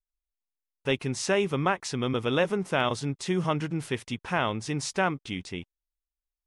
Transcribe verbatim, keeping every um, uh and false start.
They can save a maximum of eleven thousand two hundred fifty pounds in stamp duty.